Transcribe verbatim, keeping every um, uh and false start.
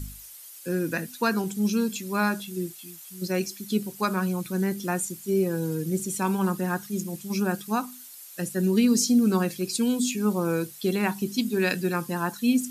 Euh, bah, toi, dans ton jeu, tu vois, tu, tu, tu nous as expliqué pourquoi Marie-Antoinette, là, c'était euh, nécessairement l'impératrice dans ton jeu à toi. Bah, ça nourrit aussi, nous, nos réflexions sur euh, quel est l'archétype de, la, de l'impératrice,